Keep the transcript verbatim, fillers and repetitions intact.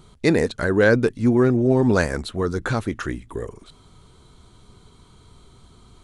In it, I read that you were in warm lands where the coffee tree grows.